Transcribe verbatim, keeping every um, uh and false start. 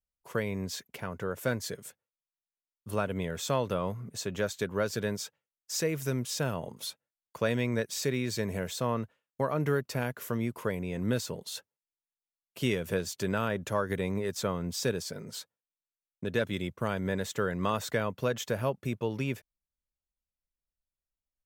Crane's counteroffensive. Vladimir Saldo suggested residents save themselves, claiming that cities in Kherson were under attack from Ukrainian missiles. Kiev has denied targeting its own citizens. The deputy prime minister in Moscow pledged to help people leave